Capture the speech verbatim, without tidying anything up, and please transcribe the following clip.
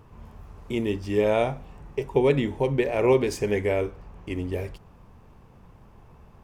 ina jeeya e ko waɗi hoɓɓe aroɓe Sénégal ina jaaki